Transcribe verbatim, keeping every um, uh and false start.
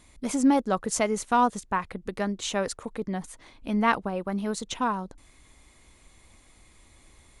Missus Medlock had said his father's back had begun to show its crookedness in that way when he was a child.